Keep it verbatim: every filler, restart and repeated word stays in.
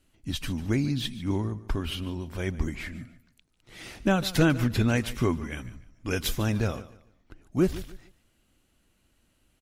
is to raise your personal vibration. Now it's time for tonight's program. Let's find out with